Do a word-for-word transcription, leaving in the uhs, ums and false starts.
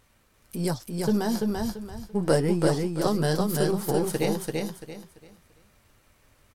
jatte med, og bare jatte med for å få fred.